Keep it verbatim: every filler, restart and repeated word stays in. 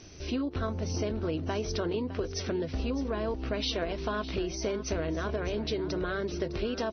fuel pump assembly based on inputs from the fuel rail pressure F R P sensor and other engine demands. The P